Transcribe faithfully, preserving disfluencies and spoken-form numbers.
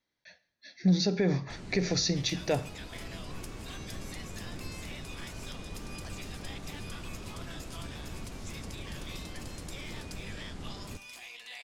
Non sapevo che fosse in città.